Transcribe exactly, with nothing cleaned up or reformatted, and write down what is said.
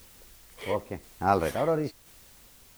okay all right ಅವ್ರವ್ರು